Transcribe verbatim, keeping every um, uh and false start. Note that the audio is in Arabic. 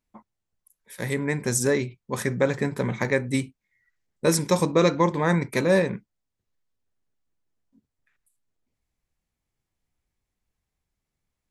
فهمني انت ازاي واخد بالك انت من الحاجات دي؟ لازم تاخد بالك برضو معايا من الكلام.